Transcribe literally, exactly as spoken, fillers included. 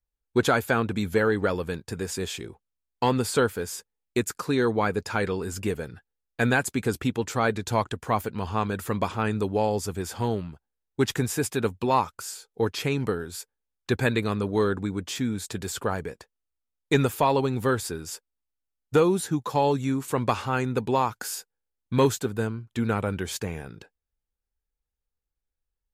which I found to be very relevant to this issue. On the surface, it's clear why the title is given, and that's because people tried to talk to Prophet Muhammad from behind the walls of his home, which consisted of blocks or chambers, depending on the word we would choose to describe it. In the following verses, "Those who call you from behind the blocks, most of them do not understand."